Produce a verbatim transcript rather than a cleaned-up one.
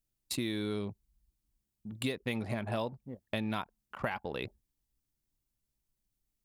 to get things handheld yeah. and not crappily.